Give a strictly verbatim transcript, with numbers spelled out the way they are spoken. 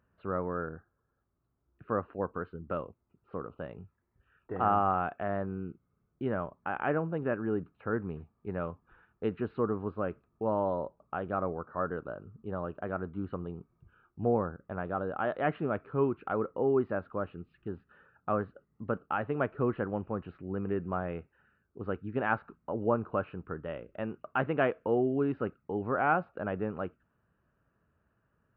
thrower for a four-person boat sort of thing. Damn. Uh, and, you know, I, I don't think that really deterred me, you know. It just sort of was like, well, I got to work harder then. You know, like, I got to do something more, and I got to... I Actually, my coach, I would always ask questions, because I was... But I think my coach at one point just limited my... was like, you can ask one question per day. And I think I always, like, over-asked, and I didn't, like...